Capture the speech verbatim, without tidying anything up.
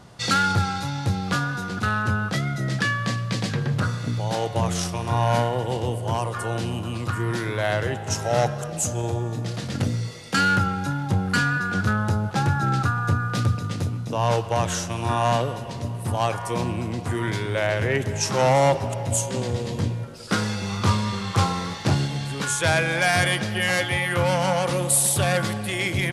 Bağ başına vardım, gülleri çoktu. Dağ başına vardım, gülleri çoktu. Güzeller geliyor sevdiğim